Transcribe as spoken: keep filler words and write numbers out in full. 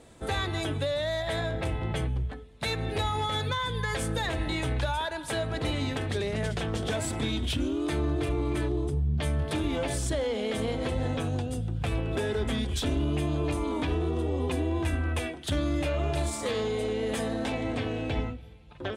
Standing there, if no one understands you, God himself will hear you clear. Just be true to yourself. Better be true to yourself.